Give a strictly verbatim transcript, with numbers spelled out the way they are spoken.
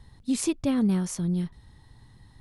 You sit down now, Sonia.